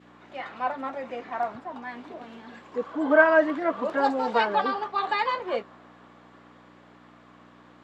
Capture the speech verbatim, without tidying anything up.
के मारा मारै देखाएर हुन्छ मान्छे हैन त्यो कुखुरालाई चाहिँ किन खुट्टामा बाँध्नु पर्दैन नि फेरि